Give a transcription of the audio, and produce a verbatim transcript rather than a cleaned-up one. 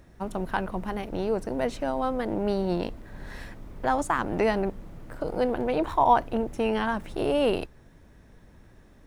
ความสำคัญของแผนกนี้อยู่ซึ่งเชื่อว่ามันมีแล้วสามเดือนคือเงินมันไม่พอจริงๆอะค่ะพี่